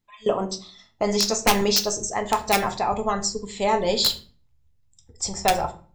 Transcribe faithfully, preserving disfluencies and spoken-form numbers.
Und wenn sich das dann mischt, das ist einfach dann auf der Autobahn zu gefährlich, beziehungsweise auf